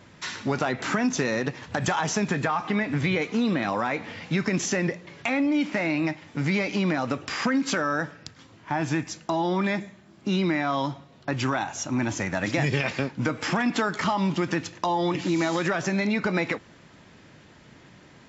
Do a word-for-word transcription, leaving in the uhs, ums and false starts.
was I printed, a do I sent a document via email, right? You can send anything via email. The printer has its own email address. I'm going to say that again. Yeah. The printer comes with its own email address, and then you can make it